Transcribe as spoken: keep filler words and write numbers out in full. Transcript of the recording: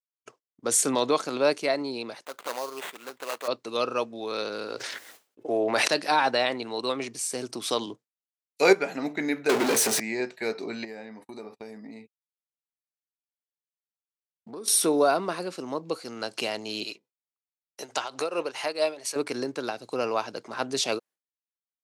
بس الموضوع خلي بالك يعني محتاج تمرس، واللي انت بقى تقعد تجرب و... ومحتاج قاعدة، يعني الموضوع مش بالسهل توصل له. طيب احنا ممكن نبدأ بالأساسيات كده، تقول لي يعني المفروض ابقى فاهم ايه؟ بص، هو اهم حاجة في المطبخ انك يعني انت هتجرب الحاجة، اعمل حسابك اللي انت اللي هتاكلها لوحدك، محدش هيجرب